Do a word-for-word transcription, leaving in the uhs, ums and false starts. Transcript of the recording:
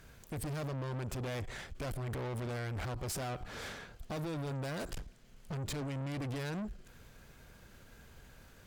If you have a moment today, definitely go over there and help us out. Other than that, until we meet again,